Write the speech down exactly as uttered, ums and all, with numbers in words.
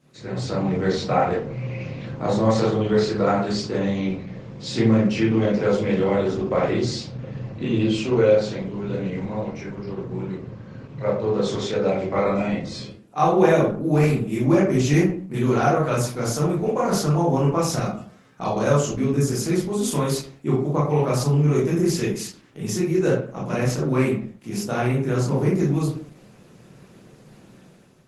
extensão universitária. As nossas universidades têm se mantido entre as melhores do país, e isso é, sem dúvida nenhuma, um motivo de orgulho para toda a sociedade paranaense. A U E L, o U E M e o E P G melhoraram a classificação em comparação ao ano passado. A U E L subiu dezesseis posições e ocupa a colocação número oitenta e seis. Em seguida, aparece a U E M, que está entre as noventa e duas